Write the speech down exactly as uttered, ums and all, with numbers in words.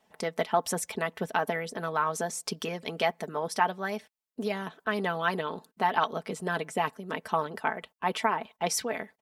that helps us connect with others and allows us to give and get the most out of life. Yeah, I know, I know. That outlook is not exactly my calling card. I try, I swear.